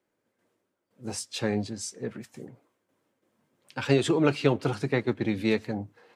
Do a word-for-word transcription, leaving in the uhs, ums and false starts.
This changes everything. Ek gaan jou so 'n oomblik gee om terug te kyk op hierdie week en